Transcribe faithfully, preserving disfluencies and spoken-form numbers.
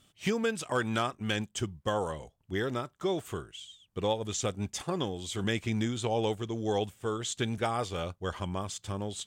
Humans are not meant to burrow. We are not gophers. But all of a sudden, tunnels are making news all over the world, first in Gaza, where Hamas tunnels